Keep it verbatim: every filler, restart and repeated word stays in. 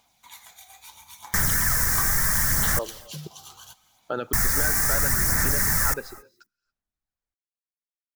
طبعا انا كنت سمعت فعلا ان في ناس اتحبست